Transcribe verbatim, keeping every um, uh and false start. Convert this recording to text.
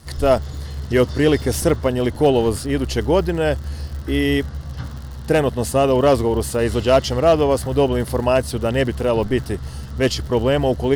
je otprilike srpanj ili kolovoz iduće godine i trenutno sada u razgovoru sa izvođačem radova smo dobili informaciju da ne bi trebalo biti većih problema ukoliko